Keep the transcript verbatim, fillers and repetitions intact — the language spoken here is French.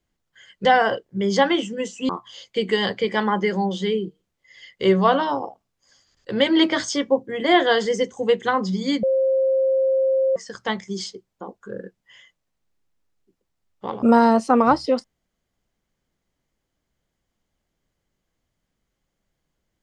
Da- Mais jamais je me suis... Quelqu'un quelqu'un m'a dérangé. Et voilà. Même les quartiers populaires, euh, je les ai trouvés pleins de vie, certains clichés. Donc, euh, voilà. Bah, ça me rassure.